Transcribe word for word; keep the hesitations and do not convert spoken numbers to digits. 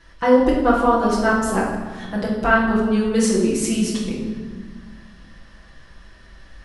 I opened my father's knapsack, and a pang of new misery seized me.